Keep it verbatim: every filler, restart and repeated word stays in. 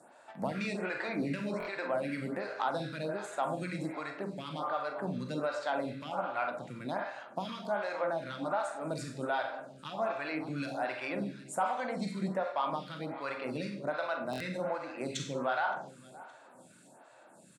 வன்னியர்களுக்கு இடஒதுக்கீடு வழங்கிவிட்டு அதன் பிறகு சமூக நீதி குறித்து பாமகவிற்கு முதல்வர் ஸ்டாலின் பாடம் நடத்தட்டும் என பாமக நிறுவனர் ராமதாஸ் விமர்சித்துள்ளார். அவர் வெளியிட்டுள்ள அறிக்கையில் சமூக நீதி குறித்த பாமகவின் கோரிக்கைகளை பிரதமர் நரேந்திர மோடி ஏற்றுக்கொள்வாரா?